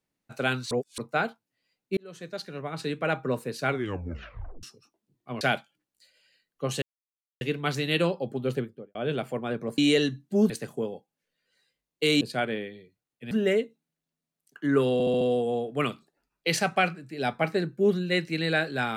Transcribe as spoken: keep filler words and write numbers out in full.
transportar y losetas que nos van a servir para procesar, digamos. Vamos a conseguir más dinero o puntos de victoria, ¿vale? La forma de procesar. Y el punto de este juego. E pensar eh, en el puzzle, lo. Bueno, esa parte, la parte del puzzle tiene la. la